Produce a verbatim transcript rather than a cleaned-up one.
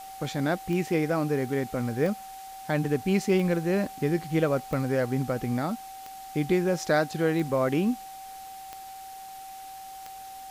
கொஷனை PCI தான் வந்து regulate பண்ணுது. அண்ட் இந்த பிசிஐங்கிறது எதுக்கு கீழே ஒர்க் பண்ணுது அப்படின்னு பார்த்தீங்கன்னா, it is a statutory body